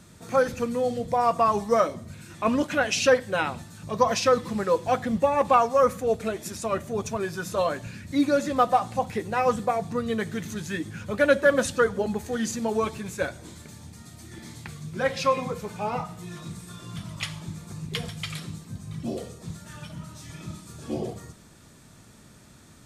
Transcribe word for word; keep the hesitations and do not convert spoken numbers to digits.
Opposed to a normal barbell row. I'm looking at shape now. I've got a show coming up. I can barbell row four plates aside, four twenties aside. Ego's in my back pocket. Now it's about bringing a good physique. I'm going to demonstrate one before you see my working set. Leg shoulder width apart. Yeah. Four. Four.